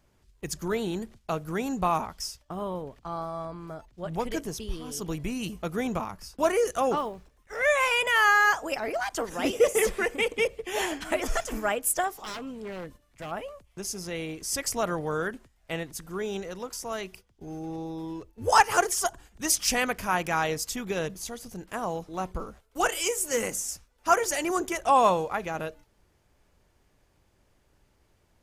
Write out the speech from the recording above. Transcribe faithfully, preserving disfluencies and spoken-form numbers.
It's green. A green box. Oh, um, what, what could, could this be? possibly be? A green box. What is? Oh. Oh. Raina! Wait, are you allowed to write? Are you allowed to write stuff on your drawing? This is a six-letter word, and it's green. It looks like... L what? How did... So this Chamakai guy is too good. It starts with an L. Leper. What is this? How does anyone get... Oh, I got it.